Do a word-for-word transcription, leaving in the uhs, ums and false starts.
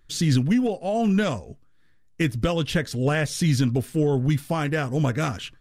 season, we will all know it's Belichick's last season before we find out, oh my gosh,